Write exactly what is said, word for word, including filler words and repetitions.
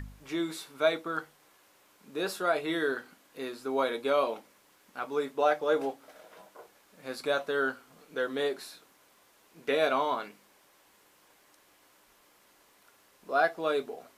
juice, vapor. This right here is the way to go. I believe Black Label has got their their mix dead on. Black Label.